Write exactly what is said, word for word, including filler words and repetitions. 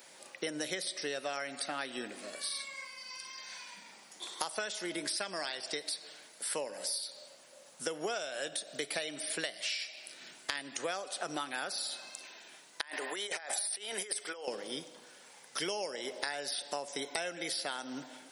in the history of our entire universe. Our first reading summarized it for us. The Word became flesh and dwelt among us, and we have seen his glory, glory as of the only Son